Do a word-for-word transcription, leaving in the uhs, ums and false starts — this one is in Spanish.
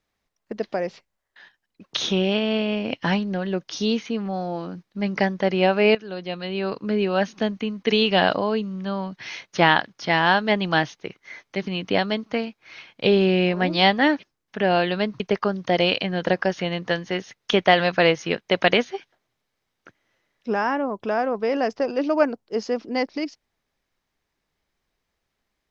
¿Qué te parece? ¿Qué? Ay, no, loquísimo. Me encantaría verlo. Ya me dio, me dio bastante intriga. Ay, no. Ya, ya me animaste. Definitivamente, eh, ¿Mm? mañana probablemente te contaré en otra ocasión entonces qué tal me pareció. ¿Te parece? Claro, claro, vela, este es lo bueno, es en Netflix